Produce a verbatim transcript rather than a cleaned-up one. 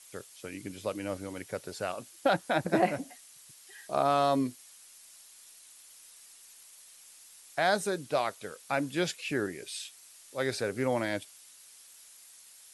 Sure. So you can just let me know if you want me to cut this out. Okay. Um, as a doctor, I'm just curious. Like I said, if you don't want to answer,